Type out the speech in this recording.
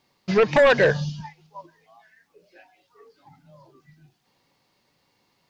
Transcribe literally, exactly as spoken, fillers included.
Reporter